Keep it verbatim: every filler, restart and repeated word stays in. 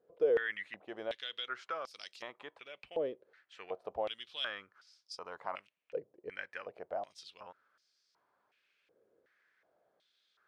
there, and you keep giving that guy better stuff, and I can't get to that point, so what's the point of me playing? So they're kind of like in that delicate balance as well.